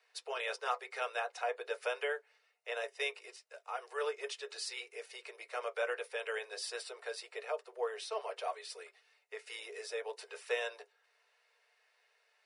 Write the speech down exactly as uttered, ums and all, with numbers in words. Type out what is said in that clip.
Spillane has not become that type of defender, and I think it's. I'm really interested to see if he can become a better defender in this system, because he could help the Warriors so much, obviously, if he is able to defend